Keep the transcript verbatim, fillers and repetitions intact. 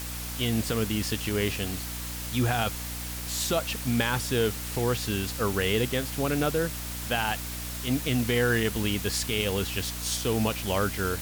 in some of these situations, you have such massive forces arrayed against one another that in, invariably the scale is just so much larger